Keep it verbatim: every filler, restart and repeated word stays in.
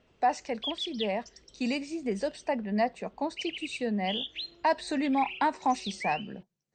parce qu'elle considère qu'il existe des obstacles de nature constitutionnelle absolument infranchissables.